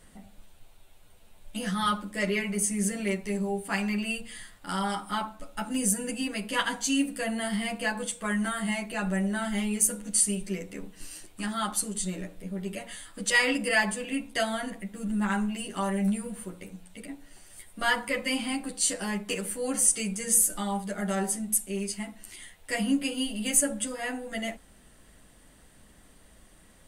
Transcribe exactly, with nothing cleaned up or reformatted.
यहाँ आप career decision लेते हो, फाइनली आप अपनी जिंदगी में क्या अचीव करना है, क्या कुछ पढ़ना है, क्या बनना है, ये सब कुछ सीख लेते हो, यहाँ आप सोचने लगते हो, ठीक है। Child gradually turn to family और न्यू फुटिंग, ठीक है। बात करते हैं कुछ four stages of the adolescence age है। कहीं कहीं ये सब जो है वो मैंने